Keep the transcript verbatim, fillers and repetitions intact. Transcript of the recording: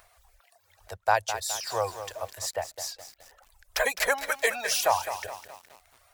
The badger strode up the steps. "Take him inside."